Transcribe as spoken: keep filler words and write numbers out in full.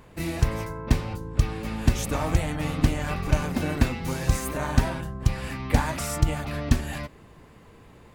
Что время неоправданно быстро, как снег.